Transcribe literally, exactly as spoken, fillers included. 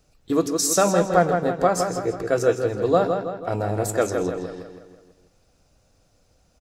И вот самая памятная Пасха, показательная была, она рассказывала,